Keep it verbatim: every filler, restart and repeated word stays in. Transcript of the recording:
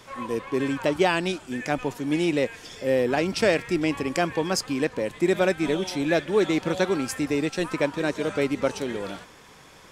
per gli italiani in campo femminile eh, la Incerti, mentre in campo maschile Pertile, vale a dire Lucilla, due dei protagonisti dei recenti campionati europei di Barcellona.